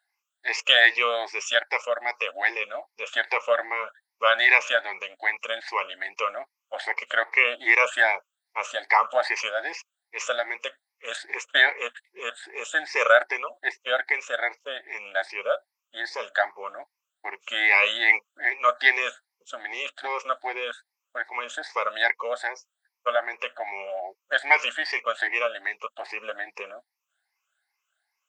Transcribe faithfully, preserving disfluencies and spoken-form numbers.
es que ellos de cierta forma te huelen, ¿no? De cierta forma van a ir hacia donde encuentren su alimento, ¿no? O sea que creo que ir hacia, hacia el campo, hacia ciudades, es solamente, es, es, peor, es, es, es encerrarte, ¿no? Es peor que encerrarse en la ciudad, irse al campo, ¿no? Porque ahí en, eh, no tienes suministros, no puedes, como dices, farmear cosas, solamente como, es más difícil conseguir alimentos posiblemente, ¿no?